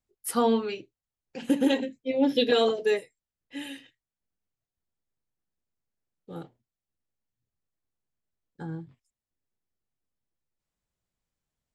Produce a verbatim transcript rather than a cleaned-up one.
聪明，因为是高了，对。哇，嗯